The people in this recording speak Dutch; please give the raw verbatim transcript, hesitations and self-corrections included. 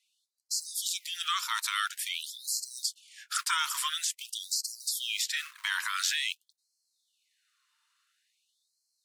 Volgens de donderdag uiteraard op veel golfstond. Getuigen van een speedlast vloeist in Bergen aan Zee.